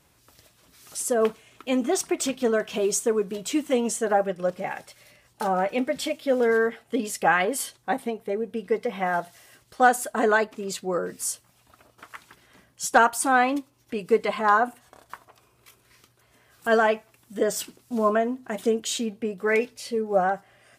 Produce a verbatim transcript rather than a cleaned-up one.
So in this particular case, there would be two things that I would look at. Uh, in particular, these guys, I think they would be good to have. Plus, I like these words. Stop sign, be good to have. I like this woman. I think she'd be great to uh,